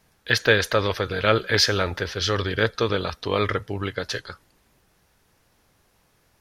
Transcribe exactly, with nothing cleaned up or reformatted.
Este estado federal es el antecesor directo de la actual República Checa.